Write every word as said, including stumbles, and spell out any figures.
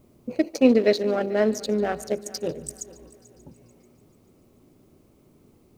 fifteen Division One men's gymnastics teams.